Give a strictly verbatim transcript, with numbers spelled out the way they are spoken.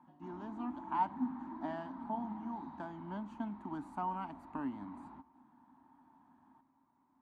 The lizard added a whole new dimension to his sauna experience.